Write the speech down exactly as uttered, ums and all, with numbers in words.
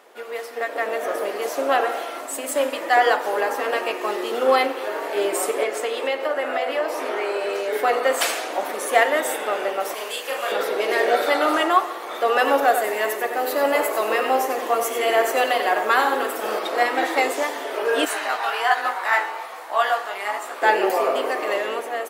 Lluvias huracanes dos mil diecinueve, sí se invita a la población a que continúen eh, el seguimiento de medios y de fuentes oficiales donde nos indiquen, bueno, si viene algún fenómeno, tomemos las debidas precauciones, tomemos en consideración el armado, nuestra mochila de emergencia, y si la autoridad local o la autoridad estatal nos indica que debemos de